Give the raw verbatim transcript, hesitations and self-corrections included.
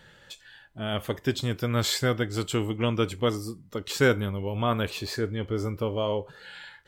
faktycznie ten nasz środek zaczął wyglądać bardzo tak średnio, no bo Manech się średnio prezentował,